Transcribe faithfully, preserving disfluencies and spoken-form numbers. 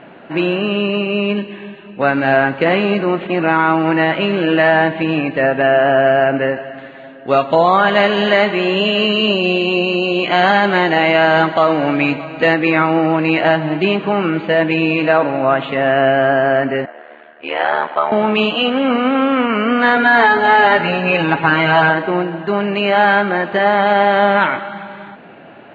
وما كيد فرعون إلا في تباب وقال الذي آمن يا قوم اتبعون أهدكم سبيل الرشاد يا قوم إنما هذه الحياة الدنيا متاع